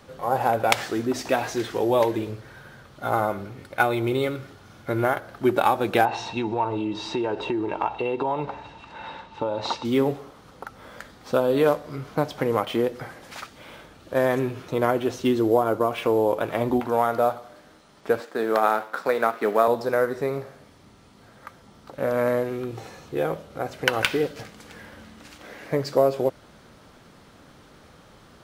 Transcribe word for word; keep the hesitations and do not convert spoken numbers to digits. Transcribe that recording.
I have actually, this gas is for welding um, aluminium and that. With the other gas you want to use C O two and argon for steel. So yeah, that's pretty much it. And you know, just use a wire brush or an angle grinder just to uh, clean up your welds and everything. And yeah, that's pretty much it. Thanks guys for watching.